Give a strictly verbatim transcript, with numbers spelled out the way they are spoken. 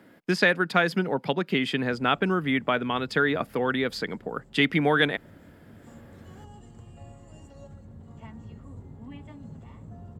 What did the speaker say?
This advertisement or publication has not been reviewed by the Monetary Authority of Singapore. J P Morgan